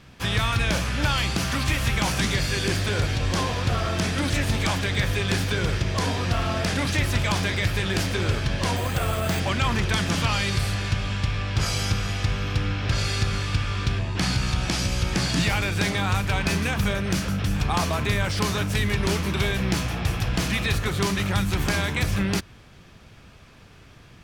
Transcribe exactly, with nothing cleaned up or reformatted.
Diane, nein, du stehst nicht auf der Gästeliste. Oh nein. Du stehst nicht auf der Gästeliste. Oh nein. Du stehst nicht auf der Gästeliste. Oh nein. Und auch nicht dein Plus eins. Ja, der Sänger hat einen Neffen, aber der ist schon seit zehn Minuten drin. Die Diskussion, die kannst du vergessen.